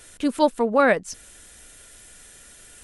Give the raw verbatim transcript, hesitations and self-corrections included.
Too full for words.